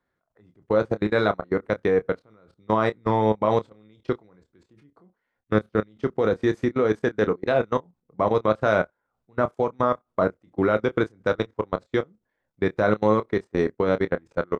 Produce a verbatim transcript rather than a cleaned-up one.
y que pueda salir a la mayor cantidad de personas. No hay, no vamos a un nicho como en específico. Nuestro nicho, por así decirlo, es el de lo viral, ¿no? Vamos más a una forma particular de presentar la información de tal modo que se pueda viralizar lo